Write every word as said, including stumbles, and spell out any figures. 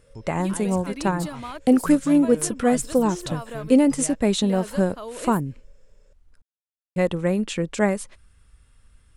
dancing all the time and quivering with suppressed laughter in anticipation of her fun. Her arranged her dress